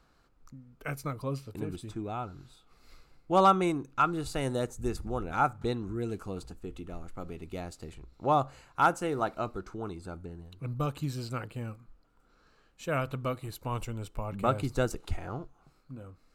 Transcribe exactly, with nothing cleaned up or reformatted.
That's not close to fifty. And it was two items. Well, I mean, I'm just saying that's this morning. I've been really close to fifty dollars probably at a gas station. Well, I'd say like upper twenties I've been in. And Buc-ee's does not count. Shout out to Buc-ee's sponsoring this podcast. Buc-ee's doesn't count? No.